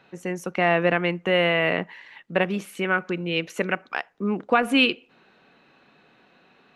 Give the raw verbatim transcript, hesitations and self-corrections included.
Nel senso che è veramente bravissima, quindi sembra eh, quasi